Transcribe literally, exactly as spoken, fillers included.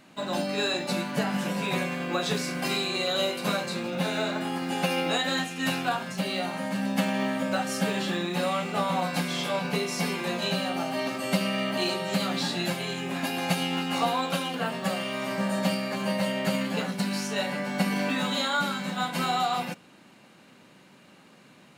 Pendant que tu t'articules, moi je soupire et toi tu me menaces de partir. Parce que je hurle quand tu chantes tes souvenirs. Eh bien chérie, prends donc la porte, car tu sais, plus rien ne m'importe.